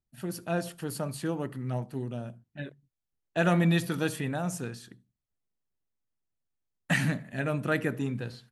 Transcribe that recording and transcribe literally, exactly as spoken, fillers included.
Foi- acho que foi Santos Silva que na altura era, era o ministro das Finanças, era um traica-tintas.